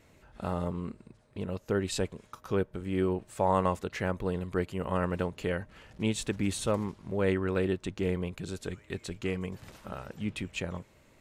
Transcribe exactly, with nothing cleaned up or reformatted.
um, you know, thirty second clip of you falling off the trampoline and breaking your arm. I don't care. It needs to be some way related to gaming, because it's a it's a gaming uh, YouTube channel.